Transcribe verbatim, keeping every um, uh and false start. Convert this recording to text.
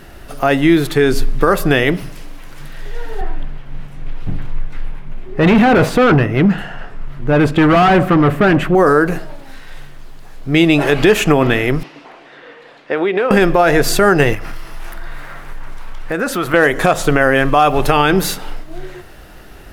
I used his birth name, and he had a surname that is derived from a French word meaning additional name, and we know him by his surname. And this was very customary in Bible times.